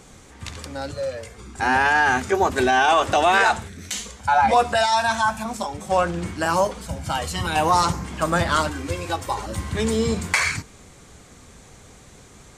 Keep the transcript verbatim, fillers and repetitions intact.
นั้นเลยอ่าก็หมดไปแล้วแต่ว่าอะไรหมดไปแล้วนะครับทั้งสองคนแล้วสงสัยใช่ไหมว่าทำไมอาร์มถึงไม่มีกระเป๋าไม่มี